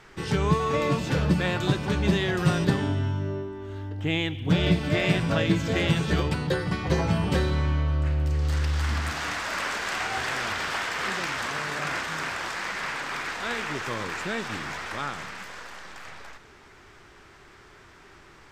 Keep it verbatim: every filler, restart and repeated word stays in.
Show, better look with me there, I know. Can't win, can't place, can't show. Thank you, folks. Thank you. Wow.